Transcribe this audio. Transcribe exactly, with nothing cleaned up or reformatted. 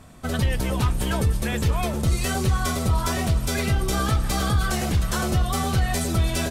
Let's go.